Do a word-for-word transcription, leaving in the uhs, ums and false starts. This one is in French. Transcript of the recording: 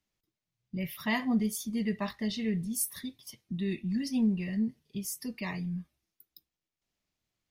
Les frères ont décidé de partager le district de Usingen et Stockheim.